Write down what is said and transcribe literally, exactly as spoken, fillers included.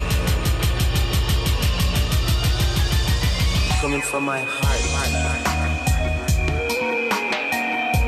Coming from my heart.